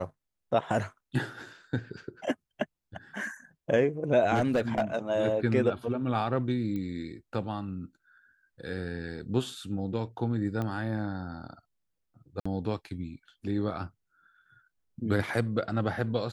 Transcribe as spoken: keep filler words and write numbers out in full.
صحراء. ايوه، لا عندك حق، لكن انا لكن كده برضه. الافلام العربي طبعا. آه، بص، موضوع الكوميدي ده معايا ده موضوع كبير. ليه بقى؟ مم. بحب انا بحب